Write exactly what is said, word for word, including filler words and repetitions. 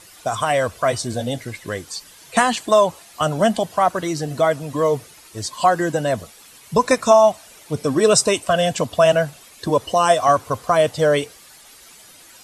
the higher prices and interest rates. Cash flow on rental properties in Garden Grove is harder than ever. Book a call with the Real Estate Financial Planner to apply our proprietary